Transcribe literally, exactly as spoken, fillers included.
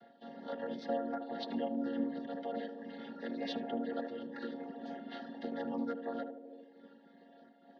a realizar una cuestión migratoria. El asunto migratorio que tenemos de poder